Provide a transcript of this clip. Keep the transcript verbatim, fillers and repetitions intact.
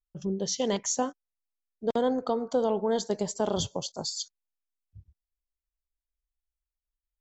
La Fundació annexa donen compte d'algunes d'aquestes respostes.